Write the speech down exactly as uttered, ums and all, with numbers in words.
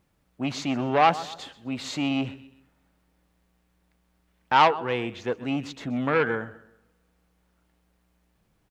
We see lust, we see outrage that leads to murder.